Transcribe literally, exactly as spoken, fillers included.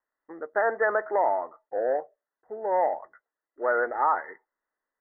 from the Pandemic Log, or Plog, wherein I,